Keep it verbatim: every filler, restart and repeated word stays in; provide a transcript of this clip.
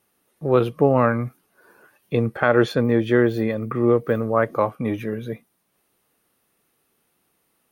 was born in Paterson, New Jersey and grew up in Wyckoff, New Jersey.